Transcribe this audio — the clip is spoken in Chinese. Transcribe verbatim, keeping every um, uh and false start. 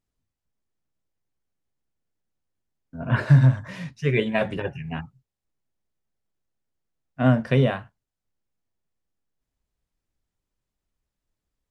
嗯，这个应该比较简单。嗯，可以啊。